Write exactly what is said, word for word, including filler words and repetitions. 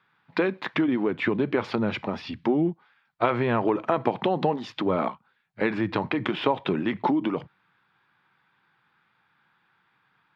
tête que les voitures des personnages principaux avaient un rôle important dans l'histoire. Elles étaient en quelque sorte l'écho de leur